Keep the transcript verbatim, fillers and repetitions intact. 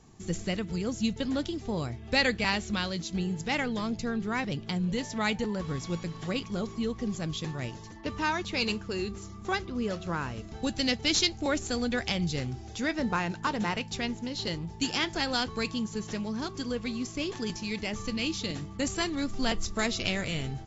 The set of wheels you've been looking for. Better gas mileage means better long-term driving, and this ride delivers with a great low fuel consumption rate. The powertrain includes front-wheel drive with an efficient four-cylinder engine driven by an automatic transmission. The anti-lock braking system will help deliver you safely to your destination. The sunroof lets fresh air in.